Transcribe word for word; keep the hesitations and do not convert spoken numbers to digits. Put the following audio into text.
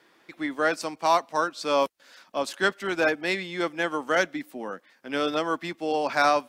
We've read some parts of, of Scripture that maybe you have never read before. I know a number of people have